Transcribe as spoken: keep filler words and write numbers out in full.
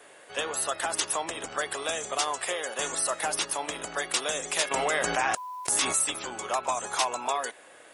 They was sarcastic, told me to break a leg, but I don't care. They was sarcastic, told me to break a leg. Kevin Ware, bad seafood. I bought a calamari.